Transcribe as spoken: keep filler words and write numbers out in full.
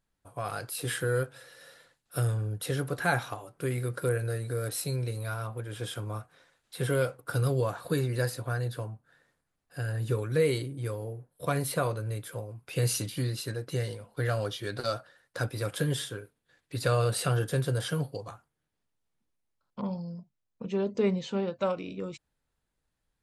话，其实，嗯，其实不太好，对一个个人的一个心灵啊，或者是什么，其实可能我会比较喜欢那种，嗯，有泪有欢笑的那种偏喜剧一些的电影，会让我觉得它比较真实，比较像是真正的生活吧。嗯，我觉得对你说有道理。有。